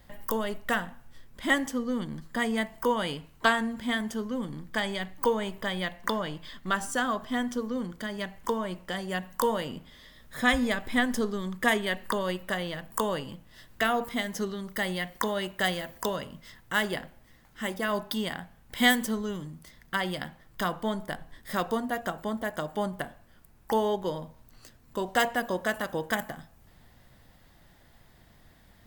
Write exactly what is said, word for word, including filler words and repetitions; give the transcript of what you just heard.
Goy ka. Pantaloon, kayat goy. Pan pantaloon, kayat goy, kayat goy. Masao pantaloon, kayat goy, kayat goy. Chaya pantaloon, kayat goy, kayat goy. Gao pantaloon, kayat goy, kayat goy. Aya, hayao gia. Pantaloon, aya, kauponta. Kauponta, kauponta, kauponta. Gogo, kokata, kokata, kokata.